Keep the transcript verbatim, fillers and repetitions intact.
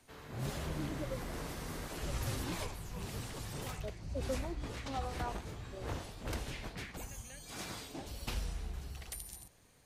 Ito mo, hawak na ako.